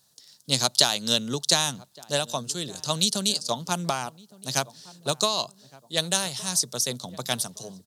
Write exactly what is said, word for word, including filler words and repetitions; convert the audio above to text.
เนี่ยครับจ่ายเงินลูกจ้างได้รับความช่วยเหลือเท่านี้เท่านี้ สองพัน บาทนะครับแล้วก็ยังได้ ห้าสิบเปอร์เซ็นต์ ของประกันสังคม